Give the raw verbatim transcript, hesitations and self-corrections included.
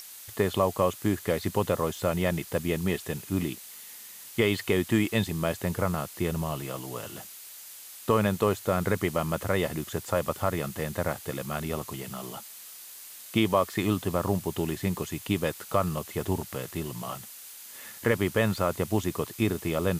Yhteislaukaus pyyhkäisi poteroissaan jännittävien miesten yli ja iskeytyi ensimmäisten granaattien maalialueelle. Toinen toistaan repivämmät räjähdykset saivat harjanteen tärähtelemään jalkojen alla. Kiivaaksi yltyvä rumputuli sinkosi kivet, kannot ja turpeet ilmaan. Repi pensaat ja pusikot irti ja lensi